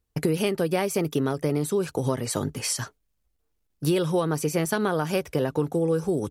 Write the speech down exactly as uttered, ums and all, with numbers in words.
Näkyi hento jäisenkimalteinen suihku horisontissa. Jill huomasi sen samalla hetkellä, kun kuului huuto.